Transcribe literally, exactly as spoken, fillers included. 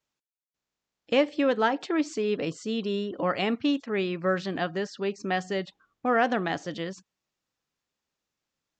If you would like to receive a C D or M P three version of this week's message or other messages,